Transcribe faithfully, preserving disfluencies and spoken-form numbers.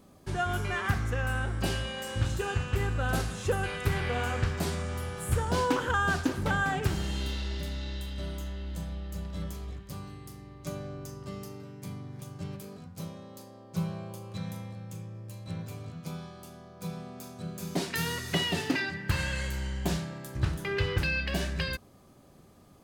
Don't matter. Should give up, should give up. So hard to find.